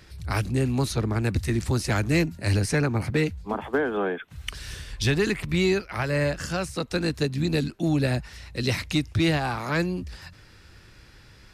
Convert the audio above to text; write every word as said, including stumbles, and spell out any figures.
عدنان منصر معنا بالتليفون. سي عدنان اهلا وسهلا مرحبا. مرحبا زهير. جدل كبير على خاصة التدوينة الأولى اللي حكيت بها عن